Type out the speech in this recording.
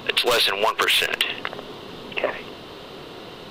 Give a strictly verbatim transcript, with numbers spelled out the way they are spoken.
It's less than one percent. Okay.